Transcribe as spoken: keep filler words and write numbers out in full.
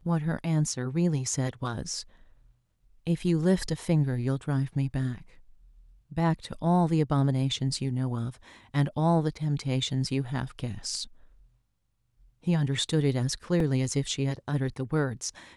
What her answer really said was, "If you lift a finger, you'll drive me back. Back to all the abominations you know of, and all the temptations you half guess." He understood it as clearly as if she had uttered the words.